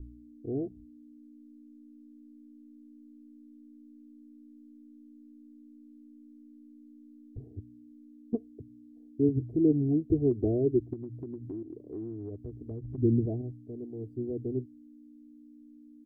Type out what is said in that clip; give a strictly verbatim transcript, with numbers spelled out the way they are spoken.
O Eu vi que ele é muito rodado, que, ele, que ele, o, a parte básica dele vai arrastando a mão assim, vai dando